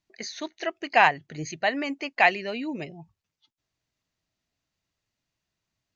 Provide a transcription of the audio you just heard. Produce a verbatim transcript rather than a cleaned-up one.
es subtropical, principalmente cálido y húmedo.